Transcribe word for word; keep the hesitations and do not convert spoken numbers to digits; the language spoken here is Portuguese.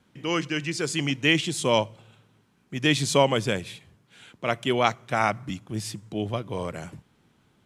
dois, Deus disse assim, me deixe só. Me deixe só, Moisés, para que eu acabe com esse povo agora.